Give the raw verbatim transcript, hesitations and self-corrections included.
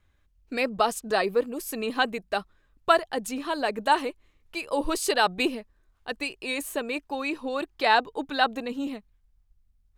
ਮੈਂ bus driver ਨੂੰ ਸੁਨੇਹਾ ਦਿੱਤਾ ਪਰ ਅਜਿਹਾ ਲੱਗਦਾ ਹੈ ਕੀ ਉਹ ਸ਼ਰਾਬੀ ਹੈ ਅਤੇ ਇਸ ਸਮੇਂ ਕੋਈ ਹੋਰ ਕੈਬ ਉਪਲਬਧ ਨਹੀਂ ਹੈ।